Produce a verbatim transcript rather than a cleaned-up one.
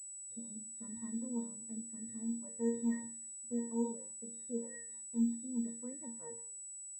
came sometimes alone and sometimes with their parents, but always they stared and seemed afraid of her.